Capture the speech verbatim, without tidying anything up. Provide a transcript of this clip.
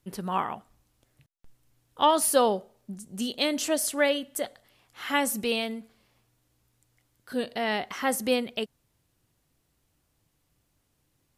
tomorrow. Also, the interest rate has been uh, has been